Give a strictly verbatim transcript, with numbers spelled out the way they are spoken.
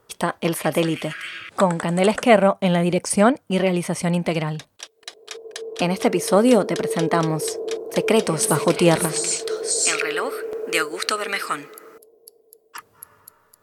Está El Satélite, con Candela Esquerro en la dirección y realización integral. En este episodio te presentamos Secretos bajo tierra. El reloj de Augusto Bermejón.